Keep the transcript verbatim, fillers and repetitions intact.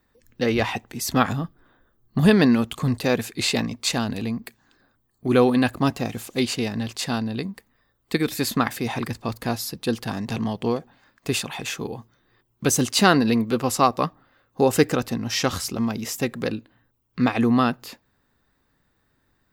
لأي أحد بيسمعها. مهم إنه تكون تعرف إيش يعني تشانلينج، ولو إنك ما تعرف أي شيء عن التشانلينج تقدر تسمع في حلقة بودكاست سجلتها عن هالموضوع تشرح إيش هو. بس التشانلينج ببساطة هو فكرة إنه الشخص لما يستقبل معلومات